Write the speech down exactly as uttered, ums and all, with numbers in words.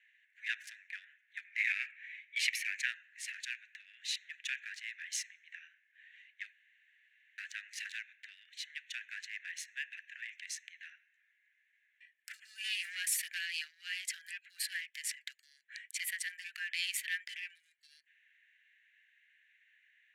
구약성경 역대하 이십사 장 사 절부터 십육 절까지의 말씀입니다. 역사 장 사 절부터 십육 절까지의 말씀을 받들어 읽겠습니다. 그 후에 요아스가 여호와의 전을 보수할 뜻을 두고 제사장들과 레위 사람들을 모으고